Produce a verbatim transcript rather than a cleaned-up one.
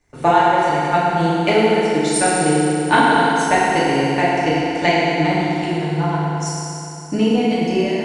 The virus and accompanying illness which suddenly and unexpectedly affected and claimed many human lives. Near and dear